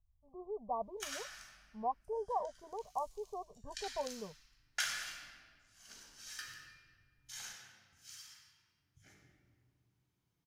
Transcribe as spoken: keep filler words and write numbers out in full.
ডিহির দাবি নিয়ে মক্কেলটা উকিলের অফিসে ঢুকে পড়ল।